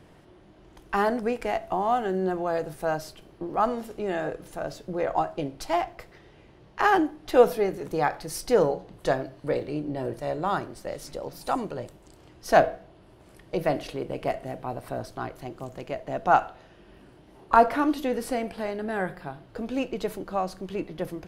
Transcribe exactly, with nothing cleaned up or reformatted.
And we get on, and we're the first run, you know, first we're on, in tech, and two or three of the actors still don't really know their lines. They're still stumbling. So eventually they get there by the first night, thank God they get there. But I come to do the same play in America, completely different cast, completely different